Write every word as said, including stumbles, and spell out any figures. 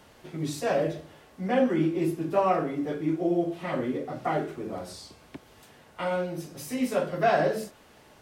who said, "Memory is the diary that we all carry about with us." And Cesar Pavez